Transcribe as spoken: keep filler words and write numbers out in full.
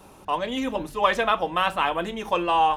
อ๋องั้นนี่คือผมซวยใช่ไหมผมมาสายวันที่มีคนรอ